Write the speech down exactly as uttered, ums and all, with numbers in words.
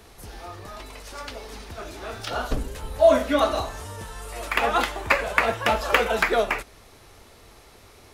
어, 기억 왔다. 다 시켜, 다 시켜.